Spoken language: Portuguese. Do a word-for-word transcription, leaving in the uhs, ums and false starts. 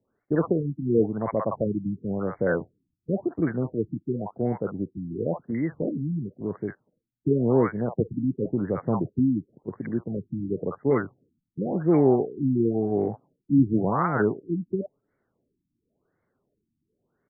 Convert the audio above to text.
Se você entra hoje numa plataforma de Bitcoin as a Service, não simplesmente você tem uma conta de V P I, eu acho que isso é o mínimo que você tem hoje, né? Possibilita a utilização do Pix, possibilita uma série de outras coisas, mas o, o, o usuário, ele tem